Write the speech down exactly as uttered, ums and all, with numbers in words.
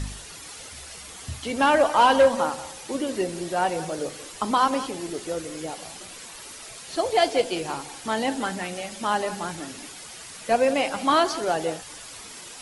ဒီမှာတော့အားလုံးဟာပုထုဇဉ်လူသားတွေမဟုတ်လို့အမှားမရှိဘူးလို့ပြောလို့မရပါဘူးဆုံးဖြတ်ချက်တွေဟာမှန်လဲမှန်နိုင်တယ်မှားလဲမှားနိုင်တယ်ဒါပေမဲ့အမှားဆိုတာလဲ